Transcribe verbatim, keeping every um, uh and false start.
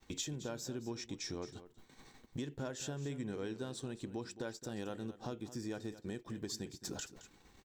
için dersleri boş geçiyordu. Bir perşembe günü öğleden sonraki boş dersten yararlanıp Hagrid'i ziyaret etmeye kulübesine gittiler.